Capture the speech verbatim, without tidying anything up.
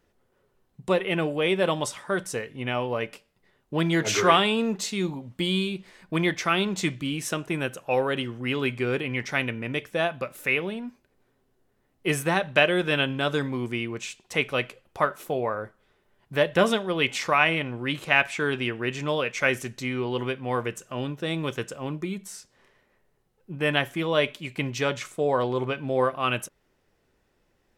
but in a way that almost hurts it, you know, like when you're Agreed. trying to be, when you're trying to be something that's already really good and you're trying to mimic that, but failing, is that better than another movie, which take like part four, that doesn't really try and recapture the original? It tries to do a little bit more of its own thing with its own beats. Then I feel like you can judge four a little bit more on its